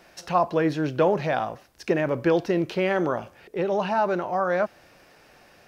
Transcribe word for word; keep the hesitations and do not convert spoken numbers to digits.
top lasers don't have. It's going to have a built-in camera. It'll have an R F